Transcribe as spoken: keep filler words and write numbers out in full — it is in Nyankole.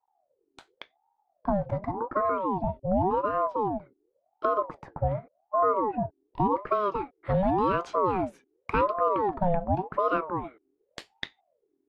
Obutaka bukomire bwine erangi erikutukura, bururu, erikwera hamwe n'eya kinyaatsi kandi bwine omukono gurikwiragura.